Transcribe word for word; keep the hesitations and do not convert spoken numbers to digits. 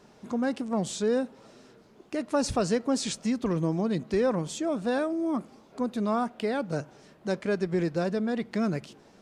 Como é que vão ser? O que é que vai se fazer com esses títulos no mundo inteiro se houver uma continuar a queda da credibilidade americana?